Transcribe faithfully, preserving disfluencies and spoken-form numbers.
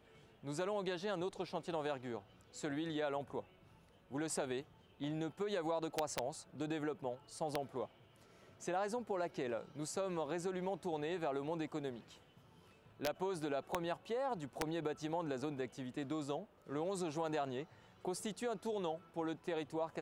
Nous allons engager un autre chantier d'envergure, celui lié à l'emploi. Vous le savez, il ne peut y avoir de croissance, de développement sans emploi. C'est la raison pour laquelle nous sommes résolument tournés vers le monde économique. La pose de la première pierre du premier bâtiment de la zone d'activité d'Auzan, le onze juin dernier, constitue un tournant pour le territoire